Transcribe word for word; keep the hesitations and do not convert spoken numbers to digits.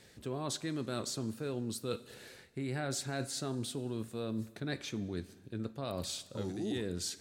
to ask him about some films that he has had some sort of um, connection with in the past, over Ooh. the years.